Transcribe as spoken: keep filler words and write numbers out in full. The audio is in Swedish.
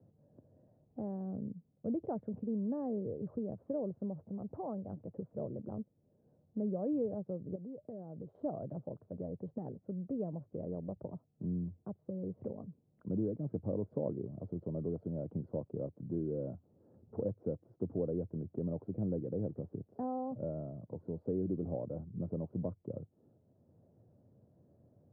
Um, och det är klart, som kvinna i, i chefsroll så måste man ta en ganska tuff roll ibland. Men jag är ju, alltså, jag blir överkörd av folk för att jag är för snäll. Så det måste jag jobba på. Mm. Att säga ifrån. Men du är ganska paradoxal ju. Alltså så när du resonerar kring saker, att du eh, på ett sätt står på dig jättemycket men också kan lägga dig helt plötsligt. Ja. Eh, och så säger hur du vill ha det, men sen också backar.